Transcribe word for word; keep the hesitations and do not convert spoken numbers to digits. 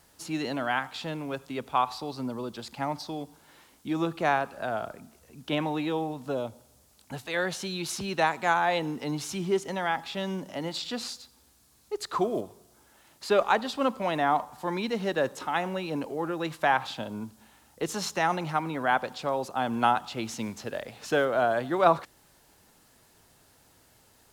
see the interaction with the apostles and the religious council. You look at uh, Gamaliel, the, the Pharisee, you see that guy and, and you see his interaction, and it's just, it's cool. So I just want to point out, for me to hit a timely and orderly fashion, it's astounding how many rabbit trails I am not chasing today. So uh, you're welcome.